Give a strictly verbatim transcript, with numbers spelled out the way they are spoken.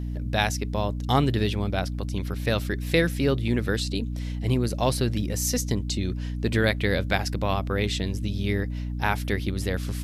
basketball on the Division One basketball team for Fairfield University, and he was also the assistant to the director of basketball operations the year after he was there for